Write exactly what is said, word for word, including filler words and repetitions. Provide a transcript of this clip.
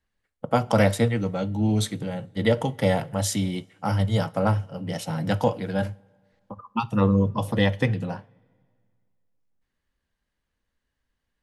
apa koreksinya juga bagus gitu kan. Jadi aku kayak masih ah ini apalah eh, biasa aja kok gitu kan. Nggak terlalu overreacting gitu lah.